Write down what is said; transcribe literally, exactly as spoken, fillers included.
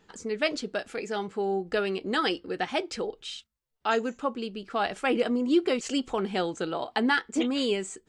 That's an adventure. But for example, going at night with a head torch, I would probably be quite afraid. I mean, you go sleep on hills a lot, and that to me is